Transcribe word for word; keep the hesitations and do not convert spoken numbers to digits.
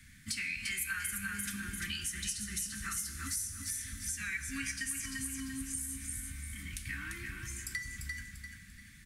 Two is uh, some of the already, so just to loosen up our sauce. So oyster sauce, and it goes.